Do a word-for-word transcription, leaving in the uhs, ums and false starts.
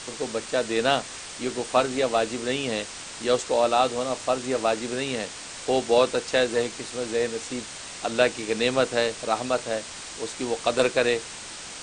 उनको बच्चा देना ये कोई फ़र्ज़ या वाजिब नहीं है, या उसको औलाद होना फ़र्ज़ या वाजिब नहीं है। वो बहुत अच्छा है, ज़ह किस्मत ज़ह नसीब अल्लाह की नेमत है, रहमत है, उसकी वो कदर करे।